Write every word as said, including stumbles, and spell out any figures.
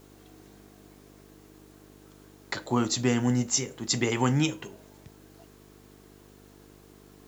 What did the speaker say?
какой у тебя иммунитет у тебя его нету